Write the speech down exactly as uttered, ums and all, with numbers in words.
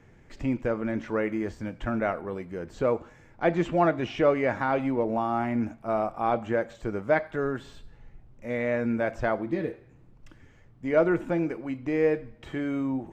sixteenth of an inch radius, and it turned out really good. So I just wanted to show you how you align uh, objects to the vectors, and that's how we did it. The other thing that we did to